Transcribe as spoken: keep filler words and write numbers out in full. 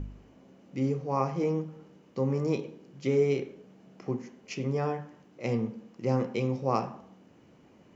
Bey Hua Heng Dominic J Puthucheary and Liang Eng Hwa